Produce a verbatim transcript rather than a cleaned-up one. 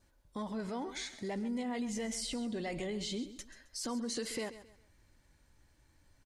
En revanche, la minéralisation de la greigite semble se faire